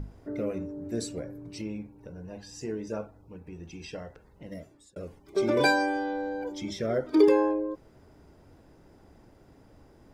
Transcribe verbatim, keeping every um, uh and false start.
going this way. G, then the next series up would be the G sharp and A. So G, G sharp,